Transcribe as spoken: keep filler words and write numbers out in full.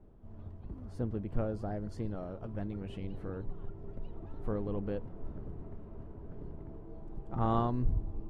simply because I haven't seen a, a vending machine for for a little bit. Um,